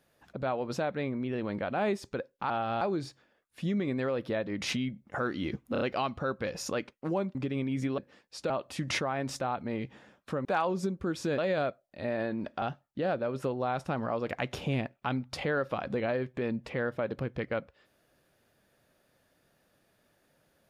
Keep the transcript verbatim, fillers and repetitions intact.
about what was happening, immediately went and got ice. But uh, I was fuming, and they were like, yeah, dude, she hurt you, like on purpose. Like, one, getting an easy stop to try and stop me from thousand percent layup. And uh, yeah, that was the last time where I was like, I can't. I'm terrified. Like, I've been terrified to play pickup